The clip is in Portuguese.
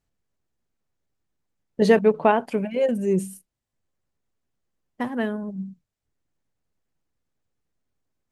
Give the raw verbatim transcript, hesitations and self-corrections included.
Você já viu quatro vezes? Caramba.